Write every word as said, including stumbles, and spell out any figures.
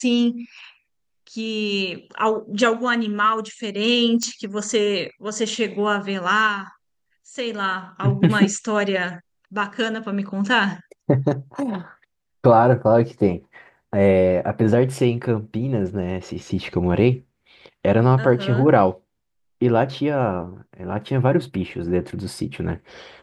assim, que al- de algum animal diferente que você você chegou a ver lá? Sei lá, alguma história bacana para me contar? Claro, claro que tem. É, apesar de ser em Campinas, né, esse sítio que eu morei, era numa parte Aham. rural. E lá tinha, lá tinha vários bichos dentro do sítio, né?